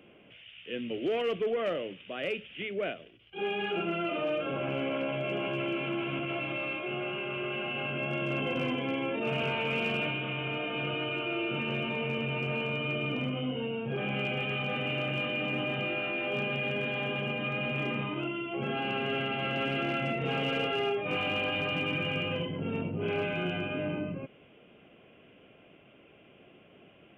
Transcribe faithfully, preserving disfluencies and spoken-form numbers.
in The War of the Worlds by H G Wells.